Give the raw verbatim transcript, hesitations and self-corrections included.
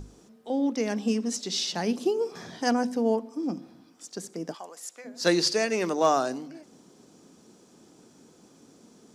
all down here was just shaking, and I thought, hmm, must just be the Holy Spirit. So you're standing in the line.